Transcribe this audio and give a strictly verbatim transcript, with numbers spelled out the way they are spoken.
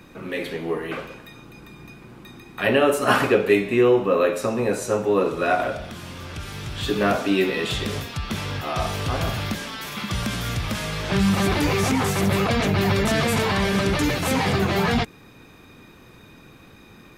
It makes me worried. I know it's not like a big deal, but like something as simple as that should not be an issue. Uh, I don't know.